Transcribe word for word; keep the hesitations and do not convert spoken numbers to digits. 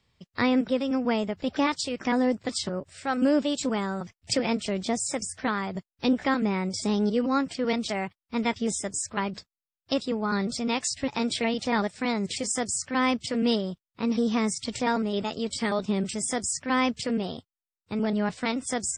I am giving away the Pikachu-colored Pichu from movie twelve. To enter, just subscribe, and comment saying you want to enter, and that you subscribed. If you want an extra entry, tell a friend to subscribe to me, and he has to tell me that you told him to subscribe to me. And when your friend subscribes,